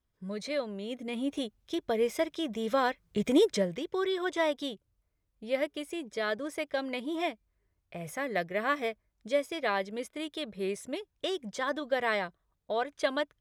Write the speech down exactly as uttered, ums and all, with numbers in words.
मुझे उम्मीद नहीं थी कि परिसर की दीवार इतनी जल्दी पूरी हो जाएगी। यह किसी जादू से कम नहीं है। ऐसा लग रहा है जैसे राजमिस्त्री के भेस में एक जादूगर आया और चमत्कार